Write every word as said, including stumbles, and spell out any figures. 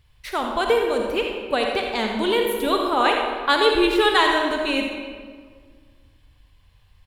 সম্পদের মধ্যে কয়েকটা অ্যাম্বুলেন্স যোগ হওয়ায় আমি ভীষণ আনন্দ পেয়েছি।